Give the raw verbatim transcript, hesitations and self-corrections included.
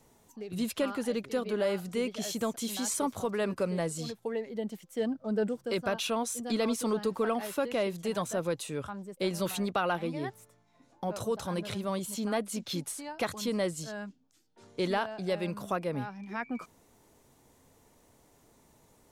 vivent quelques électeurs de l'A F D qui s'identifient sans problème comme nazis. Et pas de chance, il a mis son autocollant « Fuck A F D » dans sa voiture. Et ils ont fini par la rayer. Entre autres en écrivant ici « Nazi Kids », quartier nazi. Et là, il y avait une croix gammée.